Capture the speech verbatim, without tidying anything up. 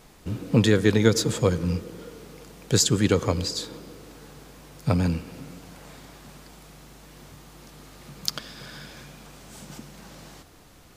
und dir williger zu folgen, bis du wiederkommst. Amen.